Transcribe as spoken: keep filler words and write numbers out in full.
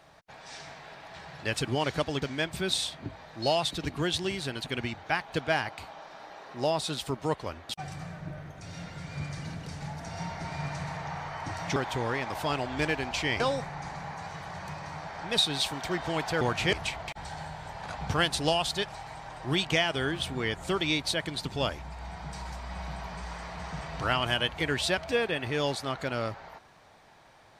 Nets had won a couple of Memphis, lost to the Grizzlies, and it's going to be back-to-back losses for Brooklyn. Territory in the final minute and change. Hill misses from three-point territory. Prince lost it, regathers with thirty-eight seconds to play. Brown had it intercepted, and Hill's not going to